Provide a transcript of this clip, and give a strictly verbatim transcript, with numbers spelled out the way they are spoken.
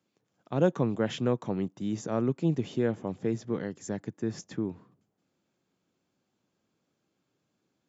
Other congressional committees are looking to hear from Facebook executives too.